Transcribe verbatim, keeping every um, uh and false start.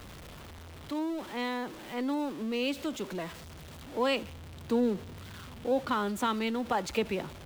तू एनू मेज तो चुक लै। ओए तू वो खान सामे नू भज के पिया।